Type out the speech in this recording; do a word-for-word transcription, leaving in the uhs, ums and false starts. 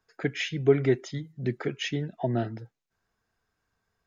Kochi Bolgati de Cochin en Inde.